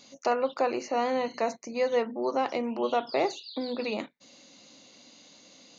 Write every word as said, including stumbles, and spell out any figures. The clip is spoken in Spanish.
Está localizada en el Castillo de Buda en Budapest, Hungría.